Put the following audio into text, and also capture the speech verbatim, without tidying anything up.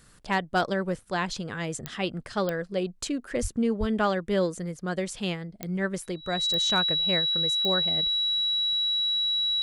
Tad Butler, with flashing eyes and heightened color, laid two crisp new one dollar bills in his mother's hand and nervously brushed a shock of hair from his forehead.